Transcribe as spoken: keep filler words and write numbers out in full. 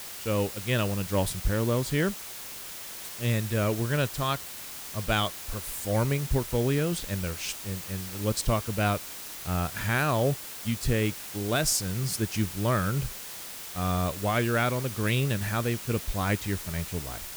So, again, I want to draw some parallels here. And uh, we're going to talk about performing portfolios, and, there's, and, and let's talk about uh, how you take lessons that you've learned uh, while you're out on the green and how they could apply to your financial life.